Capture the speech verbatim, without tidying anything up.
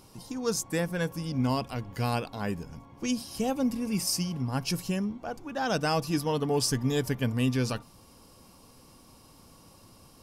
He was definitely not a god either. We haven't really seen much of him, but without a doubt he is one of the most significant mages